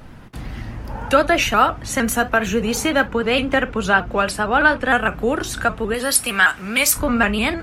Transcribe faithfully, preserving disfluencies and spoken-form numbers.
Tot això sense perjudici de poder interposar qualsevol altre recurs que pogués estimar més convenient